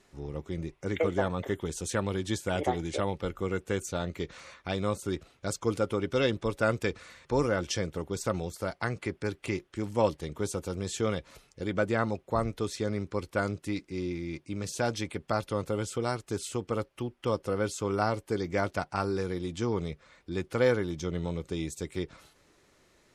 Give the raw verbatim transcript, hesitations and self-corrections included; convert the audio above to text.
Quindi ricordiamo anche questo, siamo registrati, Grazie. Lo diciamo per correttezza anche ai nostri ascoltatori, però è importante porre al centro questa mostra anche perché più volte in questa trasmissione ribadiamo quanto siano importanti i, i messaggi che partono attraverso l'arte, soprattutto attraverso l'arte legata alle religioni, le tre religioni monoteiste che